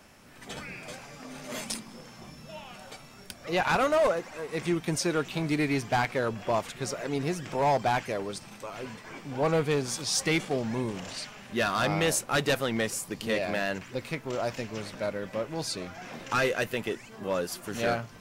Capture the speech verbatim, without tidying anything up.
Yeah, I don't know if you would consider King Dedede's back air buffed, because, I mean, his brawl back air was one of his staple moves. Yeah, I uh, miss. I definitely missed the kick, yeah, man. The kick, I think, was better, but we'll see. I, I think it was, for sure. Yeah.